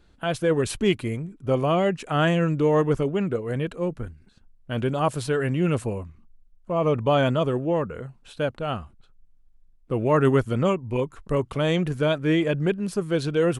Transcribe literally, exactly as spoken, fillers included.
As they were speaking, the large iron door with a window in it opened, and an officer in uniform, followed by another warder, stepped out. The warder with the notebook proclaimed that the admittance of visitors